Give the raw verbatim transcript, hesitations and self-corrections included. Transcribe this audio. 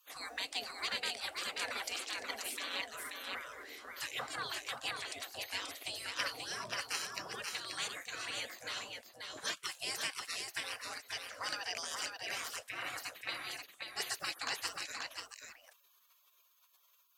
who are making a really big impact on the side of the The intellect of interest without the use of the I want to let our clients know what is that, what is that, what is that, whether they love it or not, experience, experience, this is my, this is my,